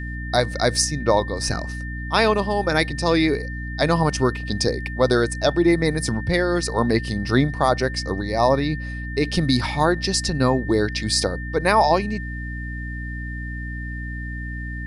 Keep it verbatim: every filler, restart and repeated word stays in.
I've I've seen it all go south. I own a home, and I can tell you, I know how much work it can take. Whether it's everyday maintenance and repairs or making dream projects a reality, it can be hard just to know where to start. But now all you need